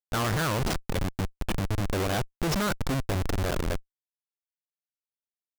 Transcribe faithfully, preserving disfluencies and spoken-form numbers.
Our house, the left, does not do something that way.